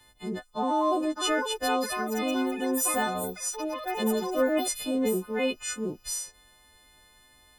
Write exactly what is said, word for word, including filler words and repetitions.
And all the church bells were ringing themselves, and the birds came in great troops.